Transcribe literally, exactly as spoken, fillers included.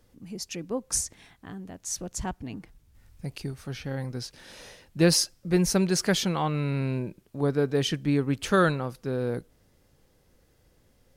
history books, and that's what's happening. Thank you for sharing this. There's been some discussion on whether there should be a return of the